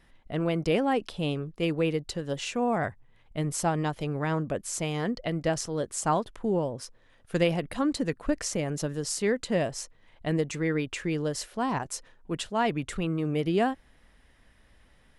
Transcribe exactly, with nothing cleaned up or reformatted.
And when daylight came, they waded to the shore, and saw nothing round but sand and desolate salt pools, for they had come to the quicksands of the Syrtis, and the dreary treeless flats which lie between Numidia